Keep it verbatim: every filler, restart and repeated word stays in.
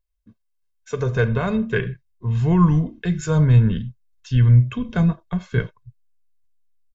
Sed atendante, volu ekzameni tiun tutan aferon.